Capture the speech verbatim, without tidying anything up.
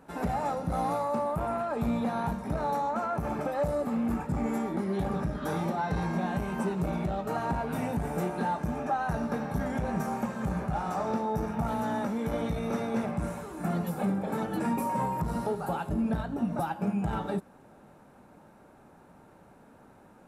แล้วน้อยอยากขอเป็นเพื่อนไม่ว่ายังไงจะไม่ยอมลาเลือนให้กลับบ้านเป็นเพื่อนเอาไหมโอ้บัดนั้นบัดนาไป